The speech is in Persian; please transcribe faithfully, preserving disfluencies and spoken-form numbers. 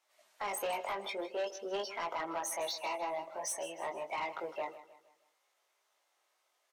وضعیتم جوریه که یک قدم با سرچ کردن پست ایرانی در گوگل